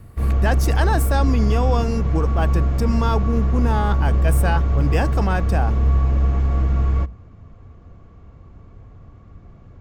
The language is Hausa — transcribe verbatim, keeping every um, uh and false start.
Ta ce ana samun yawan gurɓatattun magunguna a ƙasa wanda ya kamata